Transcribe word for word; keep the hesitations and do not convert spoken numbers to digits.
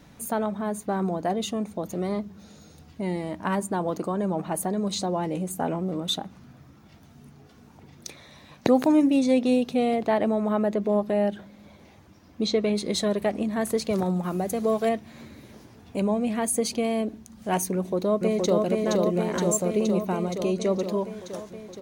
السلام هست و مادرشون فاطمه از نوادگان امام حسن مجتبی علیه السلام می باشد. دومین ویژگی که در امام محمد باقر میشه بهش اشاره کرد این هستش که امام محمد باقر امامی هستش که رسول خدا به جابر بن عبدالله انصاری میفرماید که ای جابر تو